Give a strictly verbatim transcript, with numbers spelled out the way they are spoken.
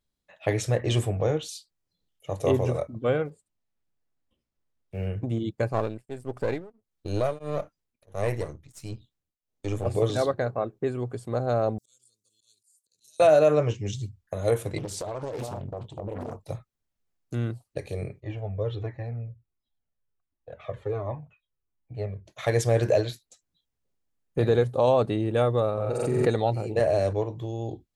حاجه اسمها ايج اوف امبايرز، مش عارف تعرفها ايج ولا اوف لا. امبايرز مم. دي كانت على الفيسبوك تقريبا. لا لا لا، كان عادي على البي سي. ايج اوف اصل في لعبه امبايرز. كانت على الفيسبوك اسمها. لا لا لا، مش مش دي، انا عارفها دي بس اعرفها اسمها برضه، عمري ما لعبتها. امم لكن ايج اوف امبايرز ده كان حرفيا عمرو جامد. حاجه اسمها ريد اليرت. ريد اليرت، اه دي لعبه ناس كتير بتتكلم عنها دي دي. بقى برضو